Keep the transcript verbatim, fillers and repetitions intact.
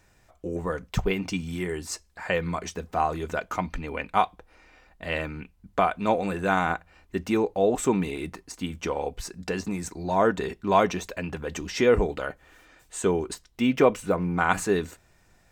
over twenty years how much the value of that company went up. Um, but not only that, the deal also made Steve Jobs Disney's large, largest individual shareholder. So Steve Jobs was a massive